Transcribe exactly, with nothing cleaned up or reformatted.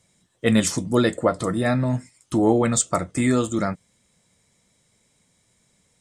En el fútbol ecuatoriano tuvo buenos partidos durante